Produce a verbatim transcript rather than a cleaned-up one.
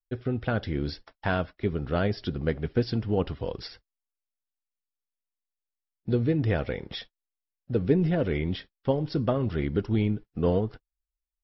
different plateaus have given rise to the magnificent waterfalls. The Vindhya Range. The Vindhya Range forms a boundary between North,